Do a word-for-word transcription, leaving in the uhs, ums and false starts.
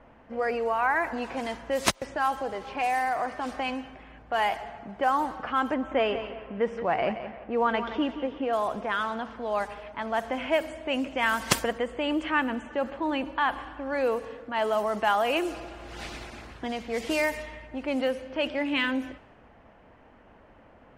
where you are, you can assist yourself with a chair or something, but don't compensate this way. You want to keep the heel down on the floor and let the hips sink down, but at the same time, I'm still pulling up through my lower belly. And if you're here, you can just take your hands